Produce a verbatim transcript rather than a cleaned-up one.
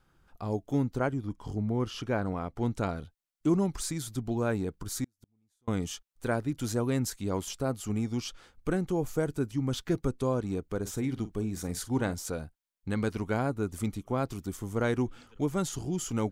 Ao contrário do que rumores chegaram a apontar, eu não preciso de boleia, preciso de munições, terá dito Zelensky aos Estados Unidos perante a oferta de uma escapatória para sair do país em segurança. Na madrugada de vinte e quatro de fevereiro, o avanço russo na